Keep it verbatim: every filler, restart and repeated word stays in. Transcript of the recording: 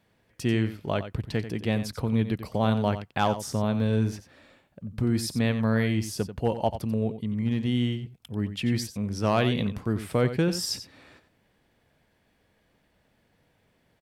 like protect against cognitive decline like Alzheimer's, boost memory, support optimal immunity, reduce anxiety, and improve focus.